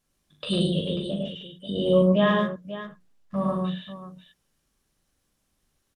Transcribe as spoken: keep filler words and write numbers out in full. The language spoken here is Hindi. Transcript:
ठीक है ठीक है, ये हो गया। और